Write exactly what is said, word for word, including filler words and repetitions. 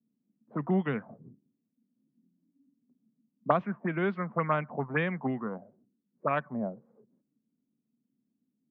zu Google. Was ist die Lösung für mein Problem, Google? Sag mir es.